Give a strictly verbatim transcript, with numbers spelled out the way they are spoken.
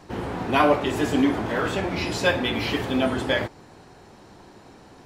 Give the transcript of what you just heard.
Now, is this a new comparison we should set? Maybe shift the numbers back